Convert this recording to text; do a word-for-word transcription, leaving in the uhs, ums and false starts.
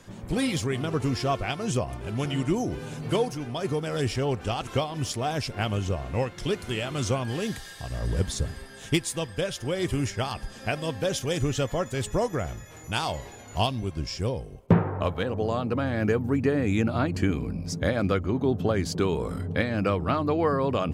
Please remember to shop Amazon, and when you do, go to mike o'meara show dot com slash Amazon or click the Amazon link on our website. It's the best way to shop and the best way to support this program. Now, on with the show. Available on demand every day in iTunes and the Google Play Store and around the world on